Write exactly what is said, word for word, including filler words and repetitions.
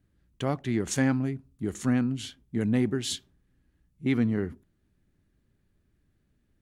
Talk to your family, your friends, your neighbors, even your